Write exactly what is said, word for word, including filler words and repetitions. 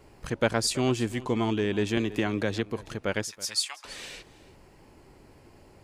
préparation, j'ai vu comment les, les jeunes étaient engagés pour préparer cette session.